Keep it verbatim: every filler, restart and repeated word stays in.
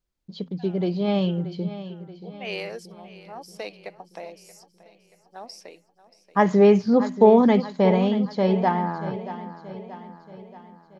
tipo de ingrediente. O mesmo. Não sei o que que acontece. Não sei. Às vezes o forno é diferente, aí dá.